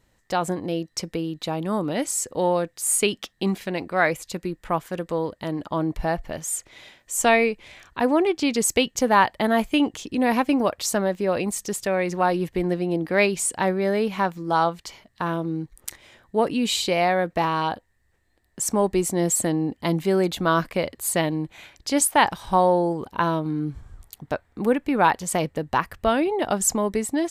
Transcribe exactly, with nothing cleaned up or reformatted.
doesn't need to be ginormous or seek infinite growth to be profitable and on purpose. So I wanted you to speak to that. And I think, you know, having watched some of your Insta stories while you've been living in Greece, I really have loved um, what you share about small business and, and village markets and just that whole, um, but would it be right to say the backbone of small business?